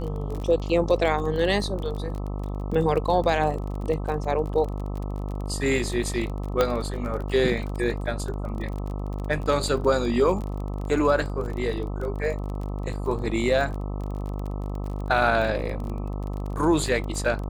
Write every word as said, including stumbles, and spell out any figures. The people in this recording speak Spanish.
mucho tiempo trabajando en eso, entonces mejor como para descansar un poco. Sí, sí, sí. Bueno, sí, mejor que, que descanses también. Entonces, bueno, yo, ¿qué lugar escogería? Yo creo que escogería a eh, Rusia, quizás.